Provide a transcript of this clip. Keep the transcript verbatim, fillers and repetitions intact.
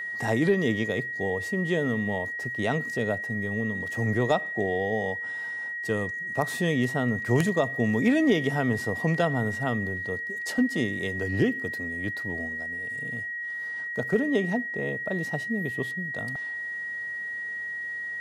다 이런 얘기가 있고, 심지어는 뭐 특히 양극재 같은 경우는 뭐 종교 같고, 저 박순영 이사는 교주 같고 뭐 이런 얘기하면서 험담하는 사람들도 천지에 널려 있거든요, 유튜브 공간에. 그러니까 그런 얘기할 때 빨리 사시는 게 좋습니다.